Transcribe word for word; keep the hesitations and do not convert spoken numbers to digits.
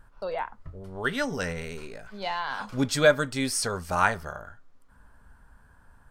So yeah. Really? Yeah. Would you ever do Survivor?